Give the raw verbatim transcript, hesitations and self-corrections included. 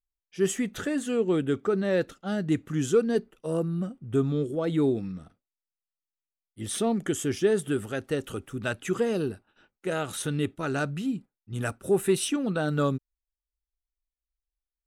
Je suis très heureux de connaître un des plus honnêtes hommes de mon royaume. » Il semble que ce geste devrait être tout naturel, car ce n'est pas l'habit ni la profession d'un homme.